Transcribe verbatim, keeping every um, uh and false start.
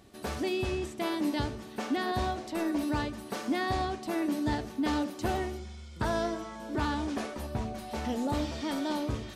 Please stand up, now turn right, now turn left, now turn around. Hello, hello,